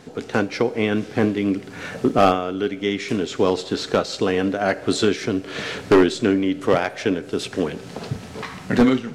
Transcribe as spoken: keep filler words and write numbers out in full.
Potential and pending uh, litigation, as well as discuss land acquisition. There is no need for action at this point.